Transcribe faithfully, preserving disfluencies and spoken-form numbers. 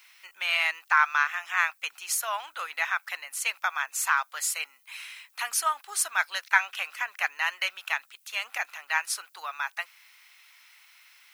แมนตามมาห่างๆเป็นที่สองโดยได้รับคะแนนเสียงประมาณ ยี่สิบเปอร์เซ็นต์ ทั้งสองผู้สมัครเลือกตั้งแข่งขันกันนั้นได้มีการผิดเถียงกันทางด้านส่วนตัวมาตั้ง